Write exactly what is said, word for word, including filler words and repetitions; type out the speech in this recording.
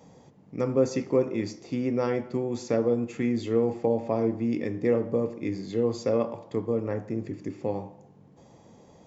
Number sequence is T nine two seven three zero four five V and date of birth is zero seven October nineteen fifty four